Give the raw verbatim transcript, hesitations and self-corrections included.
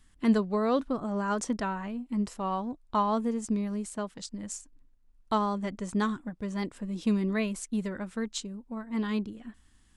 and the world will allow to die and fall all that is merely selfishness, all that does not represent for the human race either a virtue or an idea.